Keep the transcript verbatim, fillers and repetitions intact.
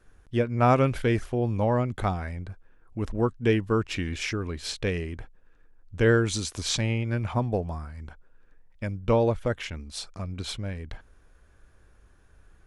Yet not unfaithful nor unkind, with workday virtues surely stayed, theirs is the sane and humble mind, and dull affections undismayed.